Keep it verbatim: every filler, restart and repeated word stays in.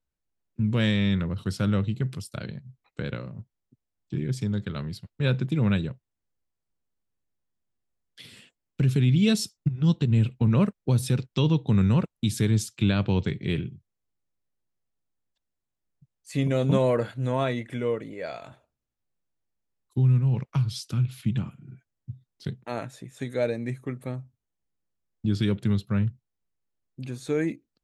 Bueno, bajo esa lógica, pues está bien. Pero yo digo siendo que lo mismo. Mira, te tiro una yo. ¿Preferirías no tener honor o hacer todo con honor y ser esclavo de él? Sin Ojo, honor no hay gloria. con honor hasta el final. Sí, Ah, sí, soy Karen, disculpa. yo soy Optimus Prime. Yo soy